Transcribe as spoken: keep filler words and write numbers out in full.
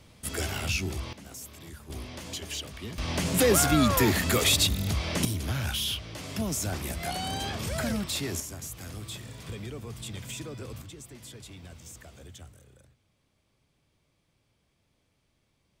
W garażu, na strychu czy w szopie? Wezwij tych gości i masz pozamiatane. Krocie za starocie. Premierowy odcinek w środę o dwudziestej trzeciej na Discovery Channel.